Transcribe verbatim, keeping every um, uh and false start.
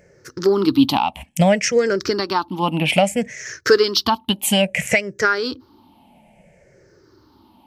Wohngebiete ab. Neun Schulen und Kindergärten wurden geschlossen. Für den Stadtbezirk Fengtai